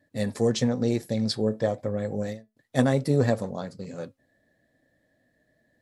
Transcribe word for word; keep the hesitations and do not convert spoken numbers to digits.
And fortunately, things worked out the right way. And I do have a livelihood.